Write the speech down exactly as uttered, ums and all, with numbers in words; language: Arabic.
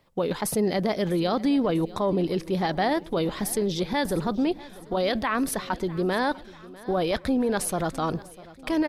ويحسن الأداء الرياضي ويقاوم الالتهابات ويحسن الجهاز الهضمي ويدعم صحة الدماغ ويقي من السرطان. كان